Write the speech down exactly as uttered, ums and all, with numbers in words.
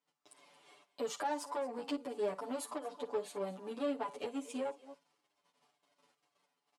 Euskarazko Wikipediak noizko lortuko zuen milioi bat edizio?